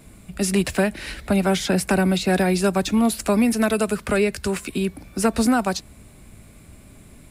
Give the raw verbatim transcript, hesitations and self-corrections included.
z Litwy, ponieważ staramy się realizować mnóstwo międzynarodowych projektów i zapoznawać